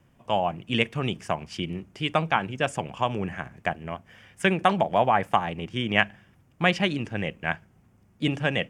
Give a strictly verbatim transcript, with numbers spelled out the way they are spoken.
กรณ์อิเล็กทรอนิกส์สองชิ้นที่ต้องการที่จะส่งข้อมูลหากันเนาะซึ่งต้องบอกว่า Wi-Fi ในที่เนี้ยไม่ใช่อินเทอร์เน็ตนะอินเทอร์เน็ต